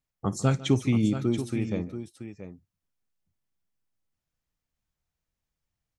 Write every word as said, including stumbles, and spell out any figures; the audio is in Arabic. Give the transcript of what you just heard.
أنصحك تشوفي توي ستوري تاني.